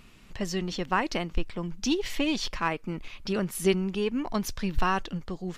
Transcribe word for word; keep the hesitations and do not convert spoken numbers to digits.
Persönliche Weiterentwicklung, die Fähigkeiten, die uns Sinn geben, uns privat und beruflich